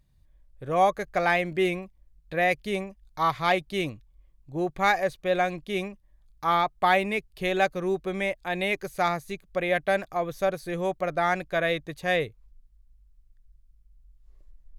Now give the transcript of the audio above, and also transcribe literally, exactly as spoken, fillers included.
Rock climbing, trekking आ hiking, गुफा spelunking आ पानिक खेलक रूपमे अनेक साहसिक पर्यटन अवसर सेहो प्रदान करैत छै।